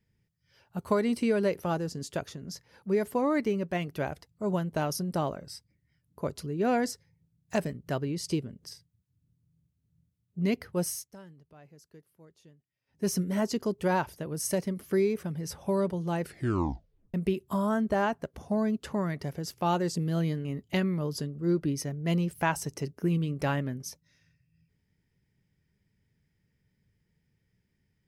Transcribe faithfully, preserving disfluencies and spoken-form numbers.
According to your late father's instructions, we are forwarding a bank draft for one thousand dollars. Cordially yours, Evan W. Stevens. Nick was stunned by his good fortune, this magical draft that would set him free from his horrible life here. And beyond that, the pouring torrent of his father's million in emeralds and rubies and many-faceted gleaming diamonds.